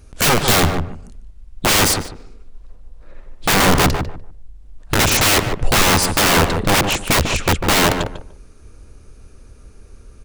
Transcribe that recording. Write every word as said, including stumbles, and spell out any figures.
Yes. He nodded, and a sharp pause followed. Each fish was brought.